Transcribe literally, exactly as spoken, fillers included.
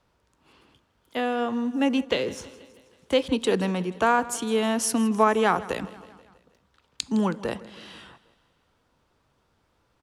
Meditez. Tehnicile de meditație sunt variate, multe.